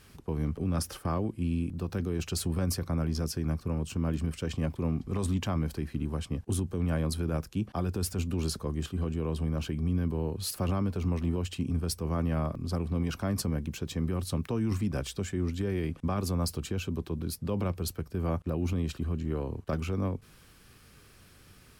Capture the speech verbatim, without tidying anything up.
powiem, u nas trwał i do tego jeszcze subwencja kanalizacyjna, którą otrzymaliśmy wcześniej, a którą rozliczamy w tej chwili właśnie uzupełniając wydatki, ale to jest też duży skok, jeśli chodzi o rozwój naszej gminy, bo stwarzamy też możliwości inwestowania zarówno mieszkańcom, jak i przedsiębiorcom. To już widać, to się już dzieje i bardzo nas to cieszy, bo to jest dobra perspektywa dla Łużnej, jeśli chodzi o także no